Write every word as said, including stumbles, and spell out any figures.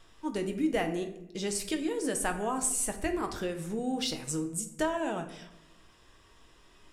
De début d'année, je suis curieuse de savoir si certains d'entre vous, chers auditeurs,